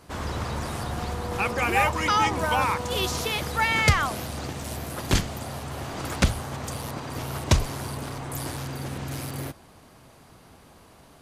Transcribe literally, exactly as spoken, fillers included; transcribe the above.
I've got no everything back. Is shit brown.